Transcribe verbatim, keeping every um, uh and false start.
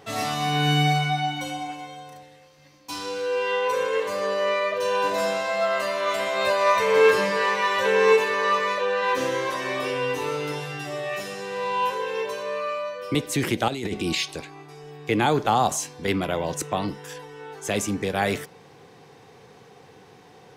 Wir züchen alle Register. Genau das wollen wir auch als Bank. Sei es im Bereich